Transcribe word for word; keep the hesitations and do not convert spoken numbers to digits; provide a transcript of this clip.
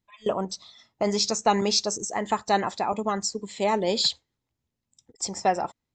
Und wenn sich das dann mischt, das ist einfach dann auf der Autobahn zu gefährlich, beziehungsweise auf